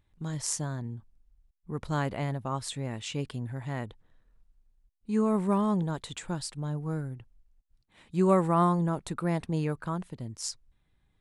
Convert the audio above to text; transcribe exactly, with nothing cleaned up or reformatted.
"My son," replied Anne of Austria, shaking her head, "you are wrong not to trust my word. You are wrong not to grant me your confidence.